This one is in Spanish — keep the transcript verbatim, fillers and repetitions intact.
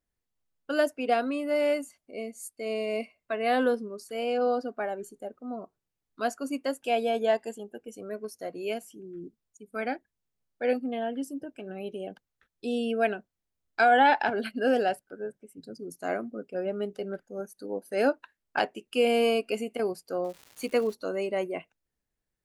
Pues, las pirámides, este, para ir a los museos o para visitar como más cositas que hay allá que siento que sí me gustaría si si fuera, pero en general yo siento que no iría. Y bueno, ahora hablando de las cosas que sí nos gustaron, porque obviamente no todo estuvo feo, ¿a ti qué qué sí te gustó? Sí te gustó de ir allá.